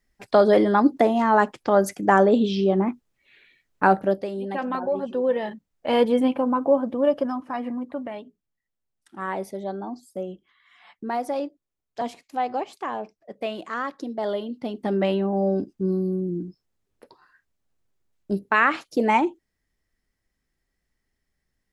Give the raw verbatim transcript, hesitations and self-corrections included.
lactose, ele não tem a lactose que dá alergia, né? A Dizem que proteína é que dá uma alergia. gordura. É, dizem que é uma gordura que não faz muito bem. Ah, isso eu já não sei. Mas aí acho que tu vai gostar. Tem, ah, aqui em Belém tem também um, um, um parque, né?